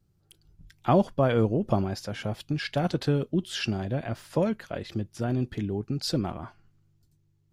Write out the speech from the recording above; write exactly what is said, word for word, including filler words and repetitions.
Auch bei Europameisterschaften startete Utzschneider erfolgreich mit seinen Piloten Zimmerer.